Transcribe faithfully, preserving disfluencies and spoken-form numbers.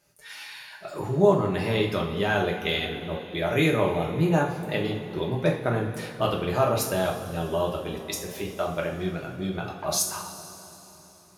Huonon heiton jälkeen noppia rerollaan minä, eli Tuomo Pekkanen, lautapeliharrastaja ja lautapelit piste fi Tampereen myymälän myymällä vastaan.